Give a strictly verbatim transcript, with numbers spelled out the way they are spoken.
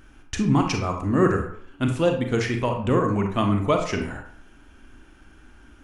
Too much about the murder, and fled because she thought Durham would come and question her.